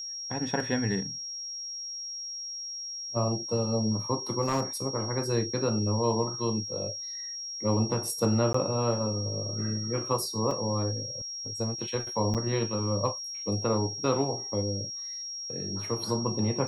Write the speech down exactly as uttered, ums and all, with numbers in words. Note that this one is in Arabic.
الواحد مش عارف يعمل ايه. آه، انت المفروض تكون عامل حسابك على حاجة زي كده، ان هو برضه انت لو انت هتستناه بقى يرخص لا هو زي ما انت شايف هو عمال يغلى اكتر. فانت لو كده روح آه، شوف ظبط دنيتك